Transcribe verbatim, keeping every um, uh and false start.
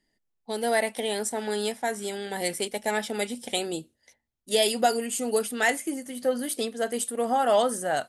Quando eu era criança, a mãe fazia uma receita que ela chama de creme. E aí o bagulho tinha um gosto mais esquisito de todos os tempos, a textura horrorosa.